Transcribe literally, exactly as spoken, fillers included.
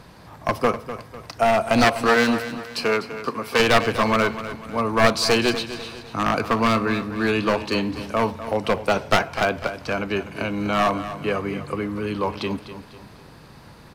I've got uh, enough room to put my feet up if I want to want to ride seated. Uh, if I want to be really locked in, I'll, I'll drop that back pad back down a bit, and um, yeah, I'll be I'll be really locked in.